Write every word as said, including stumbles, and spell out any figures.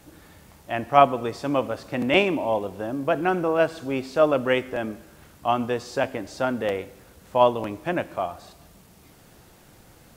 And probably some of us can name all of them, but nonetheless we celebrate them on this second Sunday following Pentecost.